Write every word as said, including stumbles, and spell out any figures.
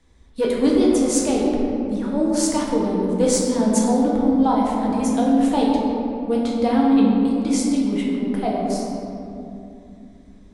Yet with its escape, the whole scaffolding of this man's hold upon life and his own fate went down in indistinguishable chaos.